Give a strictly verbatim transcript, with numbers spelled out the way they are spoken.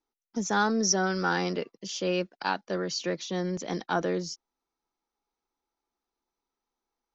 Some zone mind chafe at the restrictions, and others